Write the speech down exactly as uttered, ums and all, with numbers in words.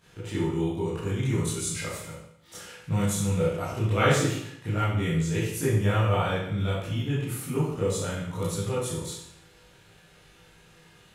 der Theologe und Religionswissenschaftler. neunzehnhundertachtunddreißig gelang dem sechzehn Jahre alten Lapide die Flucht aus einem Konzentrationslager.